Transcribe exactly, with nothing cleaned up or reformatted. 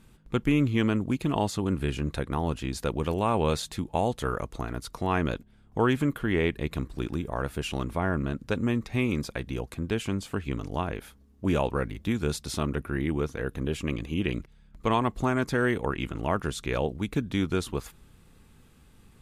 But being human, we can also envision technologies that would allow us to alter a planet's climate, or even create a completely artificial environment that maintains ideal conditions for human life. We already do this to some degree with air conditioning and heating, but on a planetary or even larger scale, we could do this with